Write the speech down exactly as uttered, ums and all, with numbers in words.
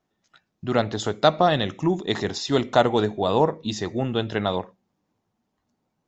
Durante su etapa en el club ejerció el cargo de jugador y segundo entrenador.